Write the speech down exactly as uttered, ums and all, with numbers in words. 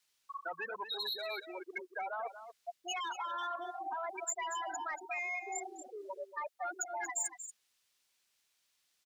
Now, Vito, before we go, do you want to give me a shout out? Yeah, um, I want to shout out my friends, my folks.